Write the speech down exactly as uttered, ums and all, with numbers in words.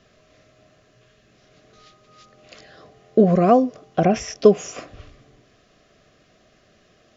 Урал, Ростов.